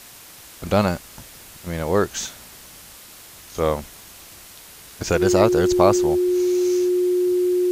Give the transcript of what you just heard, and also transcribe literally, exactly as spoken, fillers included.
I've done it. I mean, it works. So, like I said, it's out there. It's possible.